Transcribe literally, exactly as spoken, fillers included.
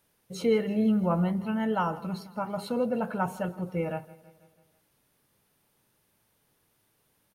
Piaceri-lingua, mentre nell'altro si parla solo della classe al potere.